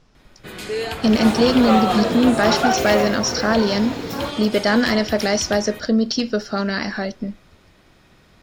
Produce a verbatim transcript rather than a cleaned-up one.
In entlegenen Gebieten, beispielsweise in Australien, bliebe dann eine vergleichsweise primitive Fauna erhalten.